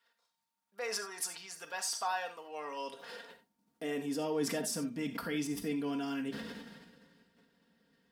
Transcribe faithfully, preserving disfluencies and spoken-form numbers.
basically it's like he's the best spy in the world, and he's always got some big crazy thing going on, and he